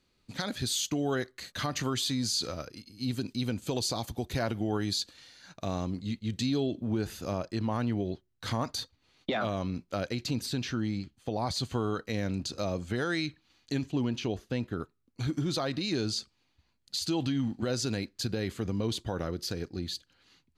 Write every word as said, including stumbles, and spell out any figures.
kind of historic controversies, uh, even even philosophical categories. Um, you, you deal with uh, Immanuel Kant, yeah. um, uh, eighteenth century philosopher and uh, very influential thinker, wh- whose ideas still do resonate today for the most part, I would say at least.